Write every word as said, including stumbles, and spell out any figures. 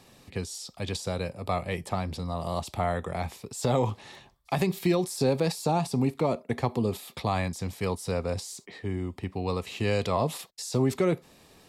because I just said it about eight times in that last paragraph. So I think field service SaaS, and we've got a couple of clients in field service who people will have heard of. So we've got a